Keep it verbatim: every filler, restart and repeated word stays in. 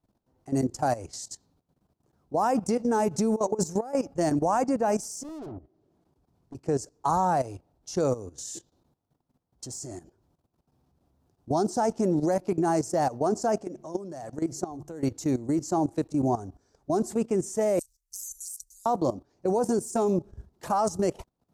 and enticed. Why didn't I do what was right then? Why did I sin? Because I chose to sin. Once I can recognize that, once I can own that, read Psalm thirty-two, read Psalm fifty-one. Once we can say, problem, it wasn't some cosmic